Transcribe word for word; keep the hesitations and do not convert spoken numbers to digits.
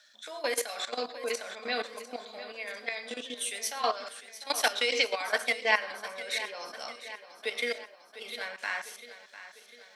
周围小时候跟我小时候没有什么共同龄人，但是就是学校的，从小学一起玩到现在的，可能是有的。对，这种也算发现。